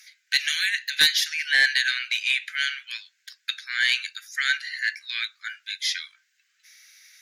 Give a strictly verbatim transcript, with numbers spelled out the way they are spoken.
Benoit eventually landed on the apron while applying a front headlock on Big Show.